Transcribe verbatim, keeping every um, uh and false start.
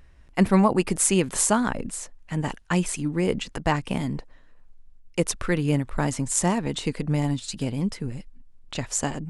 And from what we could see of the sides, and that icy ridge at the back end, it's a pretty enterprising savage who could manage to get into it, Jeff said.